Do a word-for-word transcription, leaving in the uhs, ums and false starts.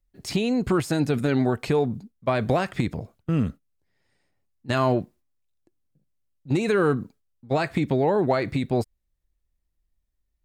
eighteen percent of them were killed by black people. Hmm. Now, neither black people or white people